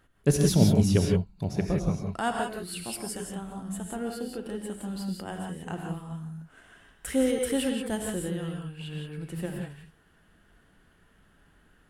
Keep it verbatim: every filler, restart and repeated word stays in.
Est-ce qu'ils sont omniscients? On ne sait pas ça. Ah, pas tous. Je pense que certains, certains le sont peut-être, certains ne le sont pas. À voir. Très, très jolie tasse d'ailleurs. Je, je m'étais fait rêver.